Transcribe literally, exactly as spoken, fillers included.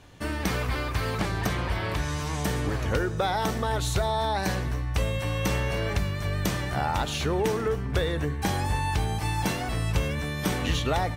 With her by my side, I sure look better, just like